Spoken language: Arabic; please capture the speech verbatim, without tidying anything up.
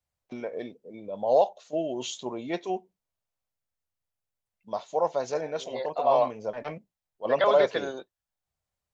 مواقفه واسطوريته محفوره في اذهان الناس ومرتبطه معاهم من زمان، ولا انت رايك ايه؟